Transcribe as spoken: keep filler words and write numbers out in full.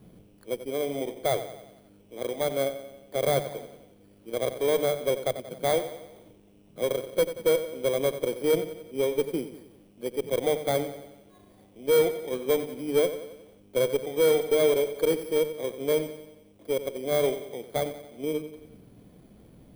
La tirada mortal, la romana Carrasco i la Barcelona del Cap i Casals, el respecte de la nostra gent i el desig de que per molts anys Déu us doni vida perquè pugueu veure créixer els nens que patinareu els anys mil